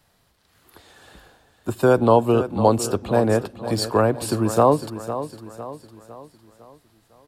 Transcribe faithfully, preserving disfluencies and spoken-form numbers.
The third novel, Monster Planet, describes the result